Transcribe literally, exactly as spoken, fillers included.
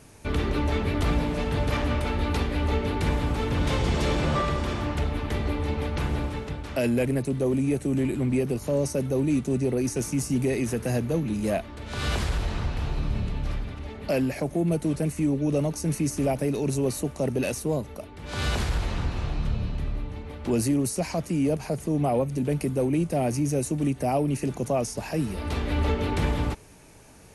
اللجنة الدولية للأولمبياد الخاص الدولي تهدي الرئيس السيسي جائزتها الدولية. الحكومة تنفي وجود نقص في سلعتي الأرز والسكر بالأسواق. وزير الصحة يبحث مع وفد البنك الدولي تعزيز سبل التعاون في القطاع الصحي.